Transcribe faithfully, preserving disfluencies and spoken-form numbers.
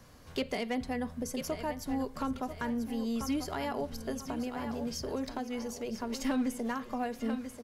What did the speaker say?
Gebt da eventuell noch ein bisschen Zucker zu, kommt drauf an, wie süß euer Obst ist. Bei mir waren die nicht so ultra süß, deswegen habe ich da ein bisschen nachgeholfen.